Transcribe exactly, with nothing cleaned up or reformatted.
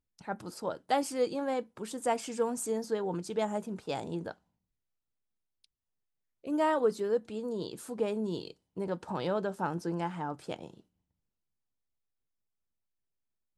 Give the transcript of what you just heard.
还不错，但是因为不是在市中心，所以我们这边还挺便宜的。应该我觉得比你付给你那个朋友的房租应该还要便宜。